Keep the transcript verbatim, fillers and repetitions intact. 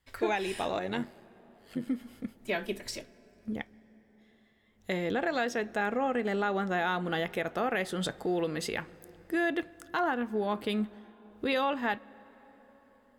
välipaloina. Joo, kiitoksia. Ja. Lorelai soittaa Roorille lauantai-aamuna ja kertoo reissunsa kuulumisia. Good, alarm walking. We all had